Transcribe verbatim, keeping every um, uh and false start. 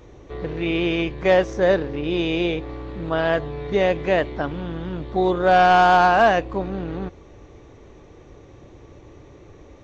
రీగసరీ మధ్యగతం పురాకుం